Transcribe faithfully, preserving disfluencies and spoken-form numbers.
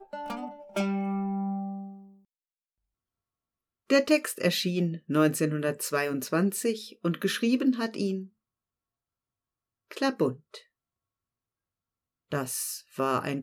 Der Text erschien neunzehnhundertzweiundzwanzig und geschrieben hat ihn Klabund. Das war ein